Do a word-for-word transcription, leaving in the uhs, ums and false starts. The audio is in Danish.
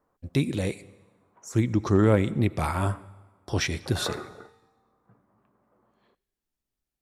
en del af, fordi du kører egentlig bare projektet selv.